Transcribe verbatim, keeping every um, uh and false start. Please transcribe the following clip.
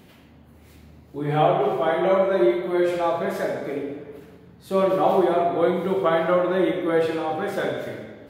We have to find out the equation of a circle. So now we are going to find out the equation of a circle.